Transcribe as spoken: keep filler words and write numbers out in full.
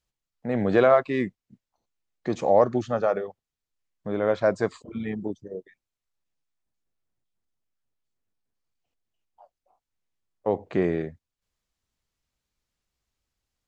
नहीं, मुझे लगा कि कुछ और पूछना चाह रहे हो। मुझे लगा शायद से फुल नेम पूछ रहे होगे। ओके।